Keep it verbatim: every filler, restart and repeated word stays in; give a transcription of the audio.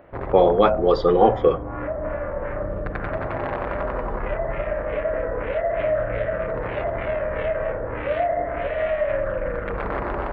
for what was on offer.